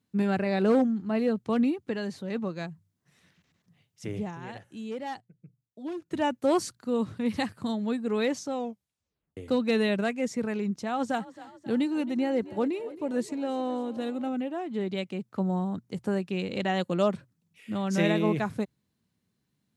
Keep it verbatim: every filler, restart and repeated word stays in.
me regaló un My Little Pony, pero de su época. Sí. Ya, era. Y era ultra tosco, era como muy grueso, sí. Como que de verdad que si relinchaba, o sea, o sea, o sea lo único que tenía de pony, por decirlo de alguna manera, yo diría que es como esto de que era de color, no, no sí. Era como café.